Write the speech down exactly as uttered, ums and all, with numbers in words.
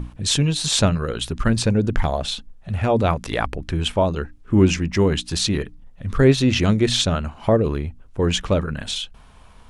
As soon as the sun rose, the prince entered the palace and held out the apple to his father, who was rejoiced to see it, and praised his youngest son heartily for his cleverness.